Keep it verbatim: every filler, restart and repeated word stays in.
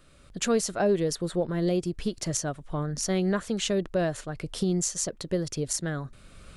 The choice of odours was what my lady piqued herself upon, saying nothing showed birth like a keen susceptibility of smell.